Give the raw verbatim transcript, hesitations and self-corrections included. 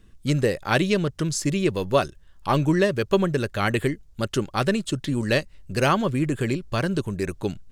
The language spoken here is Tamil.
இந்த அரிய மற்றும் சிறிய வௌவால் அங்குள்ள வெப்பமண்டல காடுகள் மற்றும் அதனைச் சுற்றியுள்ள கிராம வீடுகளில் பறந்து கொண்டிருக்கும்.